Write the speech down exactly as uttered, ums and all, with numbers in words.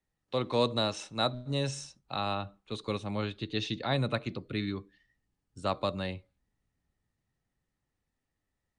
Toľko od nás na dnes a čoskoro sa môžete tešiť aj na takýto preview západnej